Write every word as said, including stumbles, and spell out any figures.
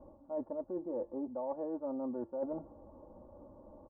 Alright, can I please get eight doll hairs on number seven?